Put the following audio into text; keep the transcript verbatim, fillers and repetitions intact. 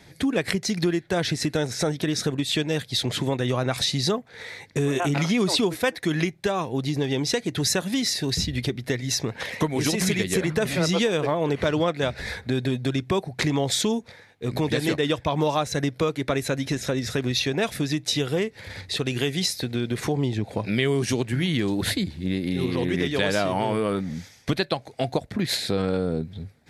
Toute la critique de l'État chez ces syndicalistes révolutionnaires, qui sont souvent d'ailleurs anarchisants, euh, voilà, est liée aussi au fait que l'État, au dix-neuvième siècle, est au service aussi du capitalisme. Comme aujourd'hui, c'est, c'est, c'est l'État fusilleur. Hein, on n'est pas loin de, la, de, de, de l'époque où Clémenceau, euh, condamné d'ailleurs par Maurras à l'époque et par les syndicalistes révolutionnaires, faisait tirer sur les grévistes de, de Fourmi, je crois. Mais aujourd'hui aussi. Il, il, aujourd'hui d'ailleurs aussi. Là, en, euh, peut-être en, encore plus. Euh...